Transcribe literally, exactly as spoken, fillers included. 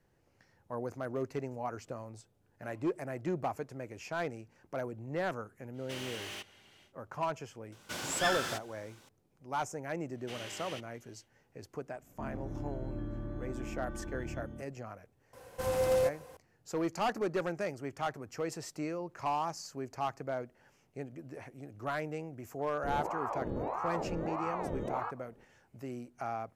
or with my rotating water stones. And I do, and I do buff it to make it shiny, but I would never in a million years, or consciously, sell it that way. The last thing I need to do when I sell the knife is, is put that final hone, razor sharp, scary sharp edge on it. Okay? So we've talked about different things. We've talked about choice of steel, costs. We've talked about you know, you know, grinding before or after. We've talked about quenching mediums. We've talked about the uh,